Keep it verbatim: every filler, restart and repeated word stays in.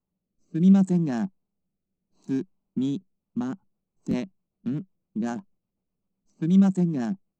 すみませんが、すみませんが、すみませんが、